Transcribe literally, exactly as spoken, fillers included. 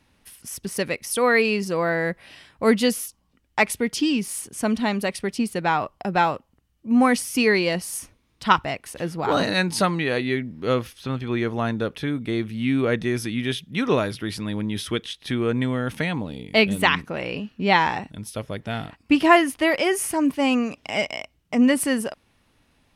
specific stories or or just expertise, sometimes expertise about about more serious topics as well. Well, and some yeah, you of some of the people you have lined up too gave you ideas that you just utilized recently when you switched to a newer family. Exactly. And, yeah. And stuff like that. Because there is something, and this is